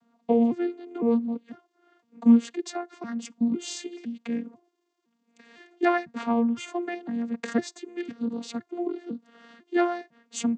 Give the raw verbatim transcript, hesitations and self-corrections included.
Og vel noget jeg. Gud skal tak for hans uudsigelige gave. Jeg, Paulus, formaner jer ved Kristi mildhed og sagtmodighed. Jeg, som